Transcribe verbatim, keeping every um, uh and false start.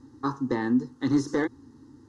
South Bend, and his parents